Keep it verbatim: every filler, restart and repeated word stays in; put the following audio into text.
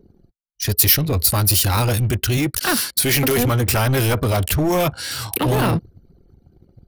schätze ich schon so zwanzig Jahre im Betrieb. Ach, zwischendurch okay. mal eine kleine Reparatur. Und ja.